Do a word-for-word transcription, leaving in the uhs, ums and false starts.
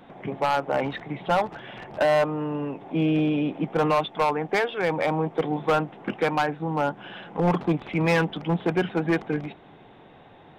levada à inscrição, um, e, e para nós, para o Alentejo, é, é muito relevante porque é mais uma, um reconhecimento de um saber fazer tradicional